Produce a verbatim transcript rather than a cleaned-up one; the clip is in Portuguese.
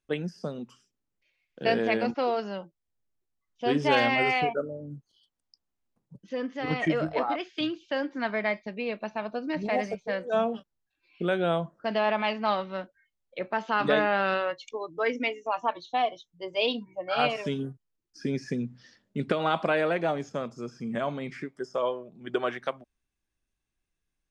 em Santos. Santos é, é gostoso. Santos pois é, é... mas eu ainda não... Santos é... eu, eu cresci em Santos, na verdade, sabia? Eu passava todas as minhas Nossa, férias em Santos. Que legal. Que legal. Quando eu era mais nova. Eu passava, aí... tipo, dois meses lá, sabe, de férias? Tipo, dezembro, janeiro. Ah, sim. Sim, sim. Então lá a praia é legal em Santos, assim. Realmente o pessoal me deu uma dica boa.